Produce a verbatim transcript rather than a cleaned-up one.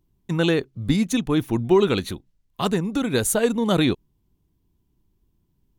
ഇന്നലെ ബീച്ചിൽ പോയി ഫുട്ബോള് കളിച്ചു. അതെന്തൊരു രസായിരുന്നൂന്നറിയോ.